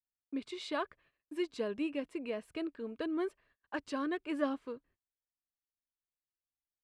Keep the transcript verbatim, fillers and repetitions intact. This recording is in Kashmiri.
مےٚ چھ شک ز جلدی گژھِ گیس کین قیمتن منٛز اچانک اضافہٕ۔